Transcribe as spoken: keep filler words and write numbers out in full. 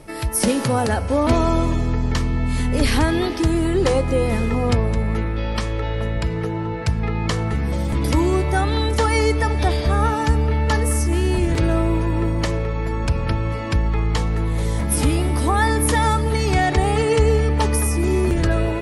情qua là bố ý hắn cứ lệ tiền hồ thu tâm với tâm cả hắn bắn xì lâu tình qua